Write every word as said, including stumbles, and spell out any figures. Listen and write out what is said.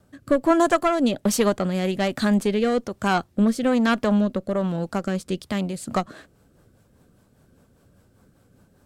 こうこんなところにお仕事のやりがい感じるよとか、面白いなと思うところもお伺いしていきたいんですが、